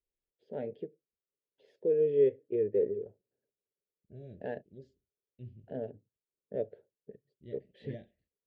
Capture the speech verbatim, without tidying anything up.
sanki psikoloji irdeliyor. Evet. Yani, evet. Yap. Ya, ya,